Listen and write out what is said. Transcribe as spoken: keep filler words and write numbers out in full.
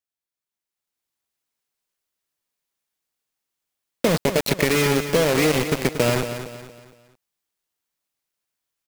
Querido, todo bien, ¿tú qué tal?